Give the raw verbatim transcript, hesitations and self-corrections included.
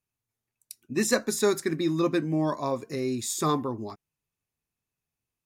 This episode's going to be a little bit more of a somber one.